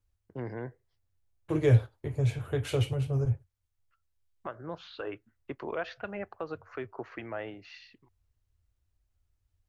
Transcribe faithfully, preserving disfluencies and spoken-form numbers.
Uhum. Porquê? O que é que achas? O que é que gostaste mais de Madrid? Mano, não sei. Tipo, eu acho que também é por causa que foi que eu fui mais.